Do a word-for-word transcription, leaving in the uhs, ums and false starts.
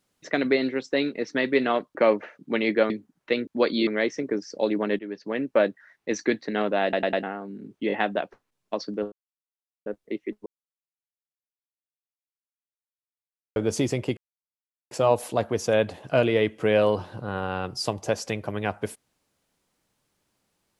it's going to be interesting. It's maybe not of when you go and think what you're racing because all you want to do is win, but it's good to know that, that um you have that possibility that if you the season kicks off, like we said, early April, uh, some testing coming up before